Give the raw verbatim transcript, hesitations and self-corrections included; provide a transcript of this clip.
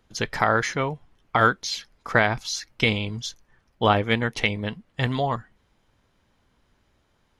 a car show, arts, crafts, games, live entertainment, and more.